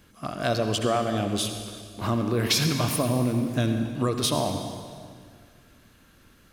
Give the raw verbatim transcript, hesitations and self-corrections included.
Uh, as I was driving, I was humming lyrics into my phone and, and wrote the song.